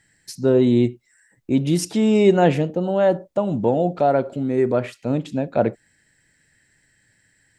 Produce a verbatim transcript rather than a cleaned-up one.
Isso daí. E diz que na janta não é tão bom o cara comer bastante, né, cara?